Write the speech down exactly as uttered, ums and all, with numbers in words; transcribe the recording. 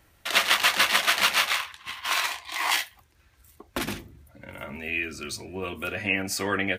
And on these, there's a little bit of hand sorting.